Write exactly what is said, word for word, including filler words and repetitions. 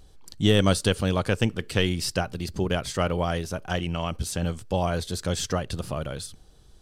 Yeah, most definitely. Like, I think the key stat that he's pulled out straight away is that eighty-nine percent of buyers just go straight to the photos.